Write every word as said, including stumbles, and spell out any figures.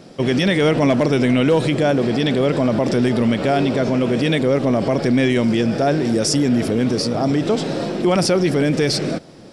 Lo que tiene que ver con la parte tecnológica, lo que tiene que ver con la parte electromecánica, con lo que tiene que ver con la parte medioambiental y así en diferentes ámbitos, y van a ser diferentes